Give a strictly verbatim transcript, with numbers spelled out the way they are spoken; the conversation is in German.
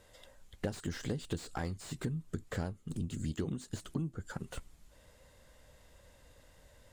Das Geschlecht des einzigen bekannten Individuums ist unbekannt.